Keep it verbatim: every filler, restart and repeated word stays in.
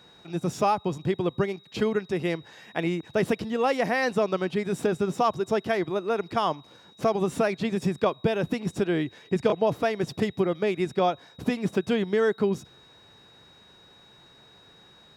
And his disciples and people are bringing children to him. And he, they say, can you lay your hands on them? And Jesus says to the disciples, it's okay, but let, let them come. Disciples are saying, Jesus, he's got better things to do. He's got more famous people to meet. He's got things to do, miracles.